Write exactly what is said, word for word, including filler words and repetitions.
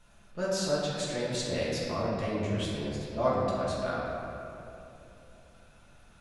But such extreme states are dangerous things to dogmatize about.